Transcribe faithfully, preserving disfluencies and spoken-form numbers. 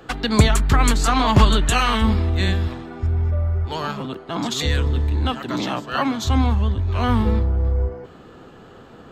To me, I promise I'ma hold it down. Yeah. Lauren, hold it down. My shit looking up to me. I promise I'ma hold it down.